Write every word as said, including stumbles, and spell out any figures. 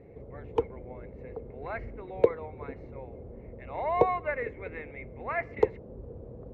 Verse number one says, "Bless the Lord, O my soul, and all that is within me. Bless his